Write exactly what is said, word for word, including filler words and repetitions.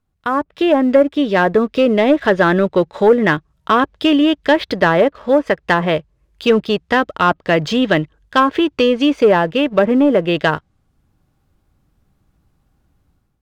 आपके अंदर की यादों के नए खजानों को खोलना आपके लिए कष्टदायक हो सकता है, क्योंकि तब आपका जीवन काफी तेजी से आगे बढ़ने लगेगा।